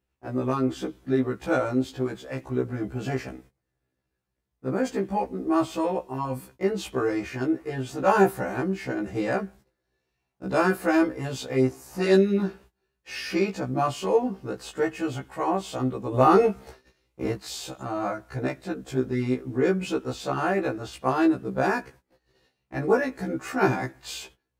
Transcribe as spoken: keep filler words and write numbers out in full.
and the lung simply returns to its equilibrium position. The most important muscle of inspiration is the diaphragm, shown here. The diaphragm is a thin sheet of muscle that stretches across under the lung. It's uh, connected to the ribs at the side and the spine at the back. And when it contracts,